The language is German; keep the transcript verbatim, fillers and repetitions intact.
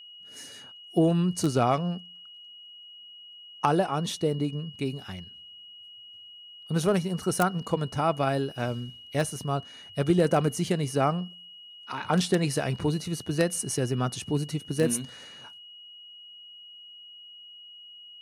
um zu sagen, alle Anständigen gegen einen. Und das fand ich einen interessanten Kommentar, weil ähm, erstes Mal, er will ja damit sicher nicht sagen, anständig ist ja eigentlich positives besetzt, ist ja semantisch positiv besetzt. Mhm.